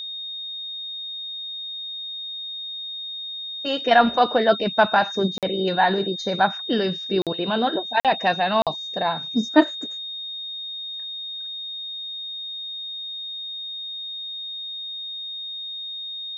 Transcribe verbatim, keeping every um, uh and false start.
Sì, che era un po' quello che papà suggeriva. Lui diceva, fallo in Friuli, ma non lo fai a casa nostra.